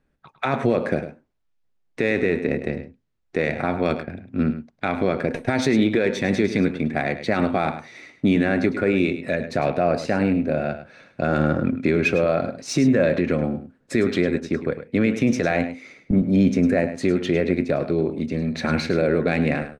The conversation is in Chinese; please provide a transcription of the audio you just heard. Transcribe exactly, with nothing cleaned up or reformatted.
Upwork，对对对对对，Upwork，嗯，Upwork，它是一个全球性的平台。这样的话，你呢就可以呃找到相应的，嗯、比如说新的这种自由职业的机会。因为听起来你你已经在自由职业这个角度已经尝试了若干年